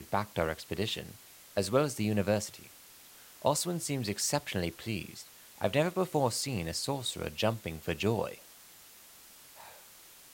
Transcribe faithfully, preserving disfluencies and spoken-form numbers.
backed our expedition, as well as the university. Oswin seems exceptionally pleased. I've never before seen a sorcerer jumping for joy.